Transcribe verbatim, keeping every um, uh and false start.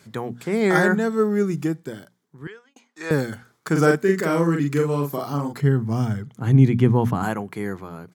don't care. I never really get that. Really? Yeah. Because I think I already give off a I don't care vibe. I need to give off a I don't care vibe.